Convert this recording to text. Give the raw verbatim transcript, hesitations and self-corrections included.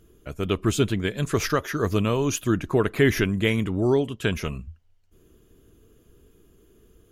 The method of presenting the infrastructure of the nose through decortication gained world attention.